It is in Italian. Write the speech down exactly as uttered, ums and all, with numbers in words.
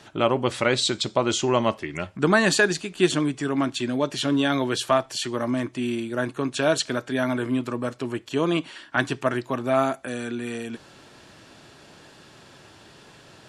la roba fresca c'è pas su la mattina. Domani a sera chi sono i romancini? Quanti sognano che fatto sicuramente i grandi concerti che la triangolo è venuto Roberto Vecchioni anche per ricordare eh, le, le